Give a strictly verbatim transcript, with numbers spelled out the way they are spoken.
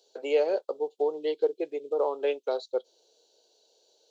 दिया है, अब वो फ़ोन लेकर के दिन भर ऑनलाइन क्लास कर